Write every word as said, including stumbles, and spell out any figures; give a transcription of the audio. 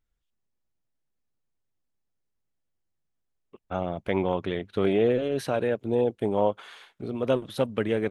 हाँ पेंगोंग लेक, तो ये सारे अपने पेंगोंग मतलब सब बढ़िया